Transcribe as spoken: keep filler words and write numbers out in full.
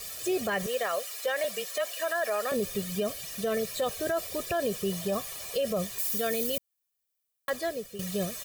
ଶ୍ରୀ ବାଜିରାଓ ଜଣେ ବିଚକ୍ଷଣ ରଣନୀତିଜ୍ଞ, ଜଣେ ଚତୁର କୂଟନୀତିଜ୍ଞ ଏବଂ ଜଣେ ରାଜନୀତିଜ୍ଞ।